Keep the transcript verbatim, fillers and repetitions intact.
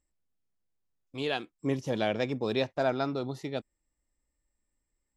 Mira, Mircha, la verdad que podría estar hablando de música